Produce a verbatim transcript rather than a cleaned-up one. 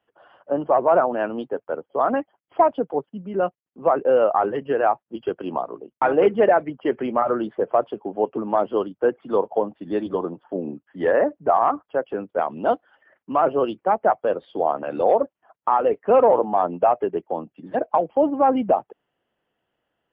în favoarea unei anumite persoane, face posibilă alegerea viceprimarului. Alegerea viceprimarului se face cu votul majorităților consilierilor în funcție, da, ceea ce înseamnă majoritatea persoanelor ale căror mandate de consilier au fost validate.